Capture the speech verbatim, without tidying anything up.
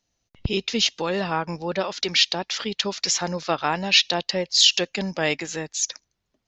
Hedwig Bollhagen wurde auf dem Stadtfriedhof des Hannoveraner Stadtteils Stöcken beigesetzt.